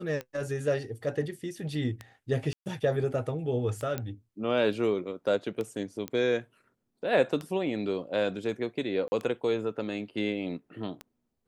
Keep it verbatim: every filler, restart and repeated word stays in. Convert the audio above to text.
né? Às vezes a- fica até difícil de, de acreditar que a vida tá tão boa, sabe? Não é, juro. Tá tipo assim, super. É, tudo fluindo, é, do jeito que eu queria. Outra coisa também que